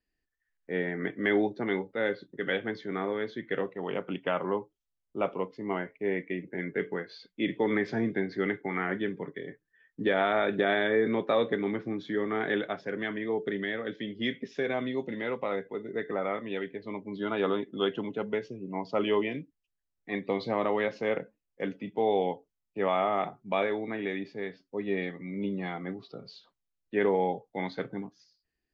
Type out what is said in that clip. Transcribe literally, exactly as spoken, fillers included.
Eh, me, me gusta, me gusta eso, que me hayas mencionado eso y creo que voy a aplicarlo la próxima vez que, que intente pues ir con esas intenciones con alguien porque ya, ya he notado que no me funciona el hacerme amigo primero, el fingir que ser amigo primero para después de declararme, ya vi que eso no funciona, ya lo, he- lo he hecho muchas veces y no salió bien. Entonces ahora voy a ser el tipo que va, va de una y le dices, oye, niña, me gustas, quiero conocerte más.